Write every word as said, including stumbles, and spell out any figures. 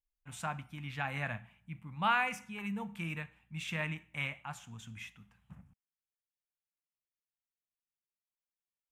sabe que ele já era, e por mais que ele não queira, Michelle é a sua substituta.